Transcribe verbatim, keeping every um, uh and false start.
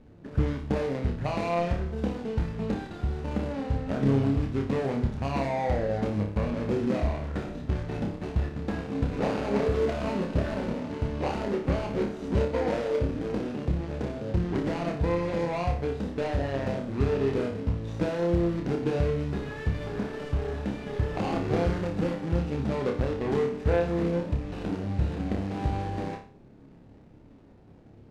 Could play on cards. And no need to go and call in the front of the yard. Fly away down the town, fly the profits slip away. We got a full office staff ready to save the day. Our permanent technicians know the paperwork trail.